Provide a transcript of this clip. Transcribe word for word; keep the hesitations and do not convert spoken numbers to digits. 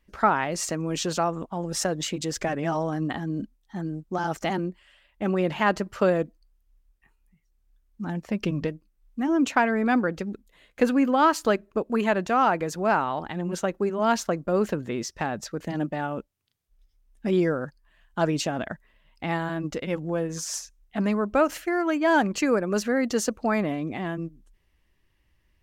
surprised, and was just all, all of a sudden she just got ill and, and, and left. And, and we had had to put, I'm thinking, did, now I'm trying to remember, did, because we lost like, but we had a dog as well. And it was like, we lost like both of these pets within about a year of each other. And it was, and they were both fairly young too. And it was very disappointing. And